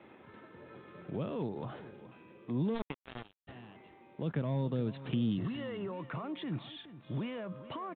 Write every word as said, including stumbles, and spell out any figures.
Whoa. Look at that. Look at all those peas. We're your conscience. We're part